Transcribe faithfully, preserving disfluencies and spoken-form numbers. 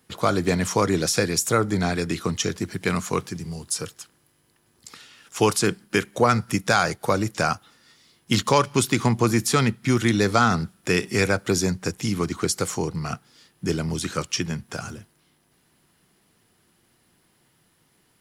dal quale viene fuori la serie straordinaria dei concerti per pianoforte di Mozart. Forse per quantità e qualità il corpus di composizioni più rilevante e rappresentativo di questa forma della musica occidentale.